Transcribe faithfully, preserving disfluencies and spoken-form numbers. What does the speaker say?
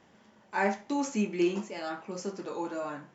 I have two siblings and I'm closer to the older one